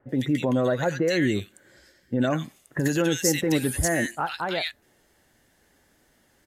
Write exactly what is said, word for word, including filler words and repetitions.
people and they're like, how dare you? You know? Because they're doing the same thing with the tent. I, I got...